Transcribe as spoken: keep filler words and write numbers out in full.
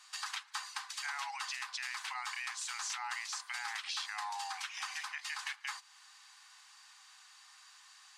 Oh, D J Fabrizio Satisfaction.